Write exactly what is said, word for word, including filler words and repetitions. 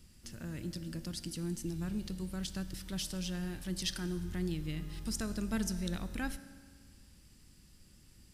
interligatorski działający na Warmii to był warsztat w klasztorze franciszkanów w Braniewie. Powstało tam bardzo wiele opraw.